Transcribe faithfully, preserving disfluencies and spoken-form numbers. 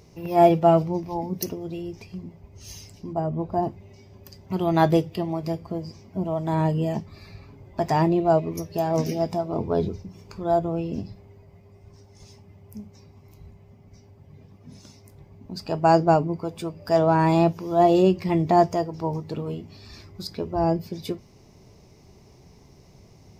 आज बाबू बहुत रो रही थी। बाबू का रोना देख के मुझे खुद रोना आ गया। पता नहीं बाबू को क्या हो गया था, बाबू आज पूरा रोई। उसके बाद बाबू को चुप करवाए, पूरा एक घंटा तक बहुत रोई। उसके बाद फिर चुप